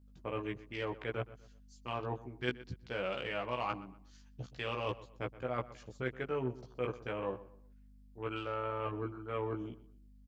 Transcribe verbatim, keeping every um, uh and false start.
تتفرجي فيها وكده. اسمها The Walking Dead. هي عبارة عن اختيارات، انت بتلعب بشخصية كده وبتختار اختيارات. وال وال وال